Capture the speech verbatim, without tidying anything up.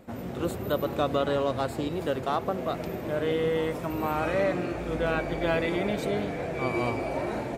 Terus dapat kabar relokasi ini dari kapan, Pak? Dari kemarin, udah tiga hari ini sih. Uh-uh.